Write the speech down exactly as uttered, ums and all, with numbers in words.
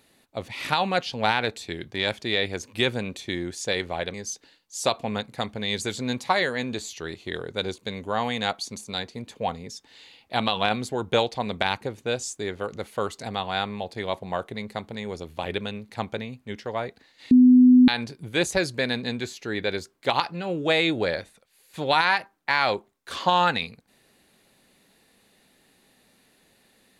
of how much latitude the F D A has given to, say, vitamins, supplement companies. There's an entire industry here that has been growing up since the nineteen twenties. M L Ms were built on the back of this. The, the first M L M, multi-level marketing company, was a vitamin company, Nutrilite. And this has been an industry that has gotten away with flat out conning